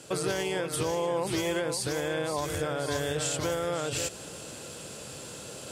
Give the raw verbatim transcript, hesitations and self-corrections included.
روزه تو میرسه آخرش بش